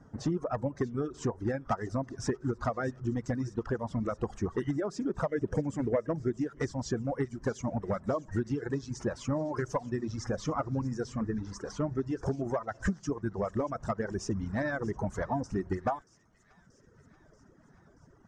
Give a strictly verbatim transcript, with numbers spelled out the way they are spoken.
avant qu'elle ne survienne. Par exemple, c'est le travail du mécanisme de prévention de la torture. Et il y a aussi le travail de promotion des droits de l'homme, veut dire essentiellement éducation aux droits de l'homme, veut dire législation, réforme des législations, harmonisation des législations, veut dire promouvoir la culture des droits de l'homme à travers les séminaires, les conférences, les débats.